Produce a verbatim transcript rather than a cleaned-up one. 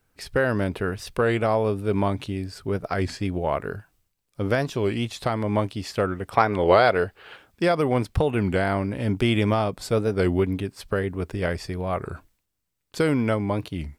experimenter sprayed all of the monkeys with icy water. Eventually, each time a monkey started to climb the ladder, the other ones pulled him down and beat him up so that they wouldn't get sprayed with the icy water. Soon, no monkey